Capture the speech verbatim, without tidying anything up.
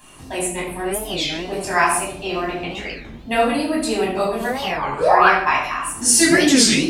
placement for this patient with thoracic aortic injury. Nobody would do an open repair on cardiac bypass. Super interesting.